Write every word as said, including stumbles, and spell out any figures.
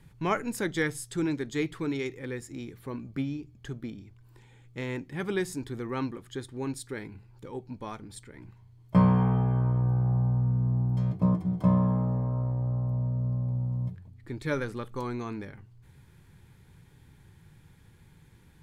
Martin suggests tuning the J twenty-eight L S E from B to B. And have a listen to the rumble of just one string, the open bottom string. You can tell there's a lot going on there.